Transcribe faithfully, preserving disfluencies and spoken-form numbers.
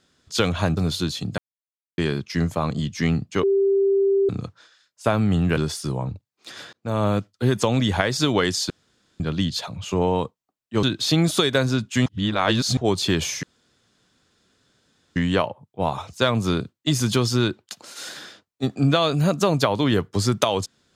震撼的事情，也军方以军就了三名人的死亡。那而且总理还是维持你的立场，说有是心碎，但是军比来是迫切需需要。哇，这样子意思就是，你你知道他这种角度也不是道歉，